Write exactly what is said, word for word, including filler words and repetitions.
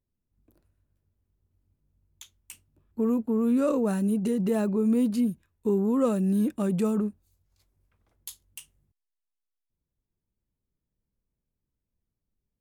Kurukuru yóò wà ní déédé aago méjì òwúrọ̀ ní Ọjọ́rú.